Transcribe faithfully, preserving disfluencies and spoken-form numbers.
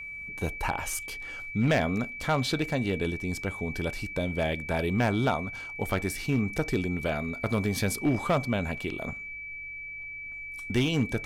The Task. Men kanske det kan ge dig lite inspiration till att hitta en väg däremellan och faktiskt hinta till din vän att någonting känns oskönt med den här killen. Det är inte ett